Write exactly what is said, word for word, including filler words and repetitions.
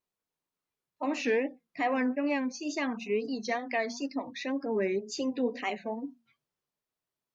同时，台湾中央气象局亦将该系统升格为轻度台风。